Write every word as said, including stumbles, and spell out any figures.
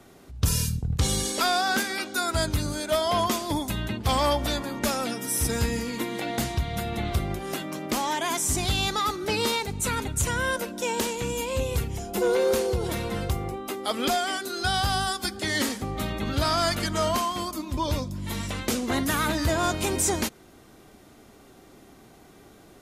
I thought I knew it all. All women were the same. But I see my men time and time again. Ooh, I've learned to love again, like an open book. And when I look into